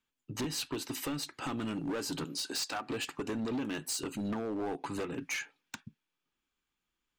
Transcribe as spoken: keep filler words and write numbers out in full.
This was the first permanent residence established within the limits of Norwalk village.